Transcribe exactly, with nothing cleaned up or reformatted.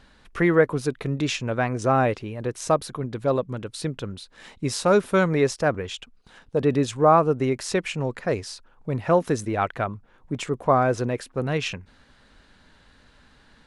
prerequisite condition of anxiety and its subsequent development of symptoms is so firmly established that it is rather the exceptional case, when health is the outcome, which requires an explanation.